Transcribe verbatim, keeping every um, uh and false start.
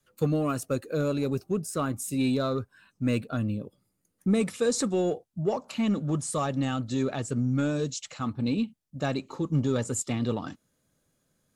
For more, I spoke earlier with Woodside C E O Meg O'Neill. Meg, first of all, what can Woodside now do as a merged company that it couldn't do as a standalone?